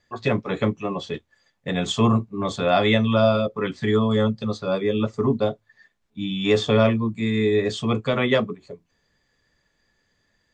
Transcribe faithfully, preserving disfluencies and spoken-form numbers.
Por ejemplo, no sé, en el sur no se da bien la, por el frío obviamente no se da bien la fruta y eso es algo que es súper caro allá, por ejemplo.